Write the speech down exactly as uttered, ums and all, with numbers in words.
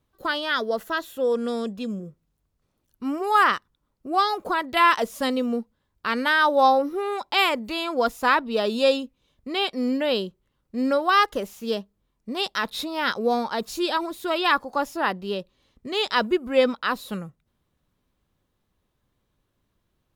kwan a wɔfa so no di mu. Mmoa a wɔn nkwa da asane mu anaa wɔn ho ɛɛden wɔ saa beaeɛ yi ne nnoe, nnowa akɛseɛ, ne atwe a wɔn akyi ahosuo yɛ akokɔsradeɛ ne abibirem asono.